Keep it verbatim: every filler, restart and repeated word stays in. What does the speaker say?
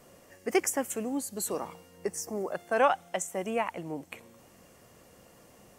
بتكسب فلوس بسرعة، اسمه الثراء السريع الممكن.